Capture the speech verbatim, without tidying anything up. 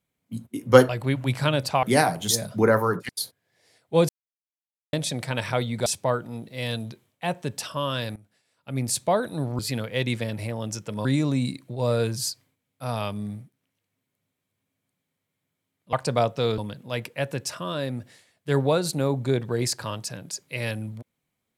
Y- y- But Like we we kind of talked. yeah, just Yeah. whatever it takes. Well, it's mentioned kind of how you got Spartan, and at the time, I mean, Spartan was, you know, Eddie Van Halen's at the moment, really was um talked about the moment. Like at the time, there was no good race content, and